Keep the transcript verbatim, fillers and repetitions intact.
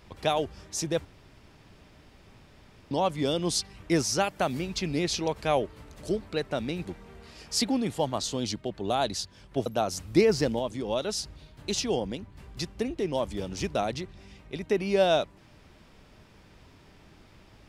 local se depara nove anos exatamente neste local, completamente. Segundo informações de populares, por das dezenove horas, este homem, de trinta e nove anos de idade, ele teria